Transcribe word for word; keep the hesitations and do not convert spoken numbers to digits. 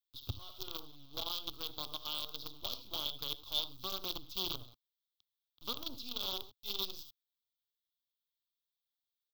popular wine grape on the island is a white wine grape called Vermentino. Vermentino is